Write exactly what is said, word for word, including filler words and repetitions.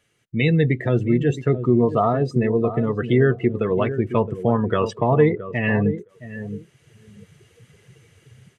Mainly because we just took Google's eyes and they were looking over here, people that were likely felt the form regardless of quality, and and